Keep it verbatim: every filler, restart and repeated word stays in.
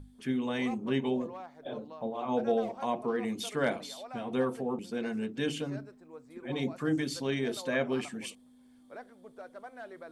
two-lane legal and allowable operating stress. Now, therefore, that in addition to any previously established restrictions